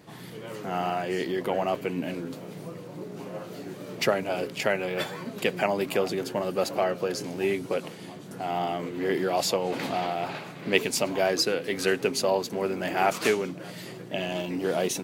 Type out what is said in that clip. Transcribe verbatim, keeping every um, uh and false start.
uh, you're going up and, and trying to trying to get penalty kills against one of the best power plays in the league, but um, you're, you're also uh, making some guys uh, exert themselves more than they have to, and and you're icing